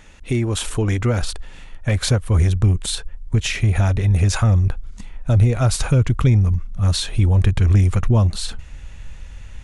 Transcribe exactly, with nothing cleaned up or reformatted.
He was fully dressed, except for his boots, which he had in his hand, and he asked her to clean them, as he wanted to leave at once.